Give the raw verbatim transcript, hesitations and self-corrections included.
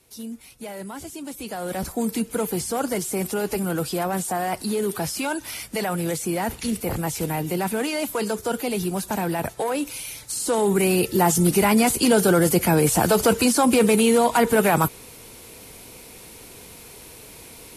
Y además es investigador adjunto y profesor del Centro de Tecnología Avanzada y Educación de la Universidad Internacional de la Florida, y fue el doctor que elegimos para hablar hoy sobre las migrañas y los dolores de cabeza. Doctor Pinzón, bienvenido al programa.